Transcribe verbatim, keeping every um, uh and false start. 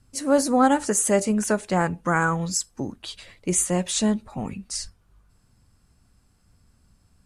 It was one of the settings of Dan Brown's book, Deception Point.